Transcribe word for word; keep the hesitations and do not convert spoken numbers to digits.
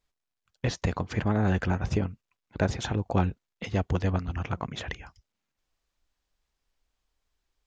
Este confirma la declaración, gracias a lo cual ella puede abandonar la comisaría.